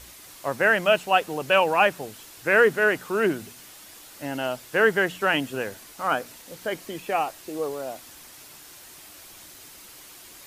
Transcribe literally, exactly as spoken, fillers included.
are very much like the Lebel rifles. Very, very crude and uh, very, very strange there. All right, let's take a few shots, see where we're at.